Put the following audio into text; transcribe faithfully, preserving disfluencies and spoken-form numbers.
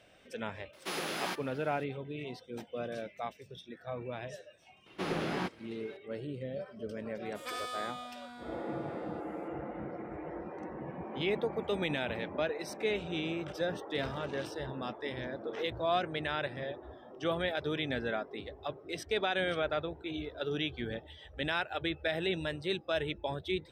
इतना है। आपको नज़र आ रही होगी इसके ऊपर काफ़ी कुछ लिखा हुआ है। ये वही है जो मैंने अभी आपको बताया। ये तो कुतुब मीनार है, पर इसके ही जस्ट यहाँ जैसे हम आते हैं तो एक और मीनार है जो हमें अधूरी नज़र आती है। अब इसके बारे में बता दूं कि ये अधूरी क्यों है। मीनार अभी पहली मंजिल पर ही पहुंची थी